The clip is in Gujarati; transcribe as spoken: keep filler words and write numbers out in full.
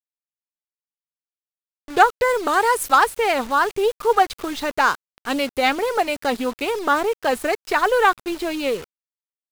ડૉક્ટર મારા સ્વાસ્થ્ય અહેવાલથી ખૂબ જ ખુશ હતા અને તેમણે મને કહ્યું કે મારે કસરત ચાલુ રાખવી જોઈએ.